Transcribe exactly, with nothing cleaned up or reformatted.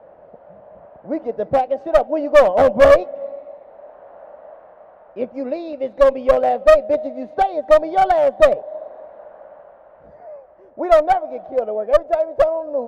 We get to practice it up. Where you going? On break? If you leave, it's going to be your last day. Bitch, if you stay, it's going to be your last day. We don't never get killed at work. Every time we turn on the news,